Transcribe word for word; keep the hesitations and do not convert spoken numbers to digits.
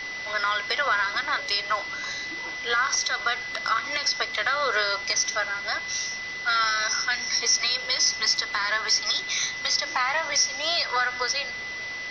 அவங்க நாலு பேர் வராங்க. நான் தேடணும். லாஸ்ட்டாக பட் அன்எக்ஸ்பெக்டடாக ஒரு கெஸ்ட் வராங்க. And his name is mister பாரவிசினி. Mister பாரவிசினி வரும்போது